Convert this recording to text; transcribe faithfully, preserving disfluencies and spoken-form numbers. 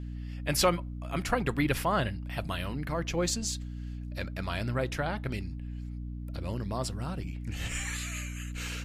And so I'm I'm trying to redefine and have my own car choices. Am, am I on the right track? I mean, I own a Maserati.